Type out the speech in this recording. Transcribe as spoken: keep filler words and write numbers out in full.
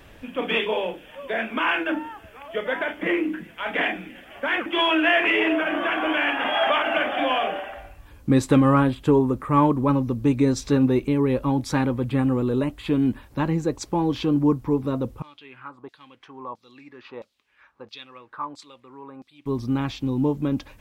Tobago, then man, you better think again. Thank you, ladies and gentlemen. God bless you all. Mister Maraj told the crowd, one of the biggest in the area outside of a general election, that his expulsion would prove that the party has become a tool of the leadership. The General Council of the ruling People's National Movement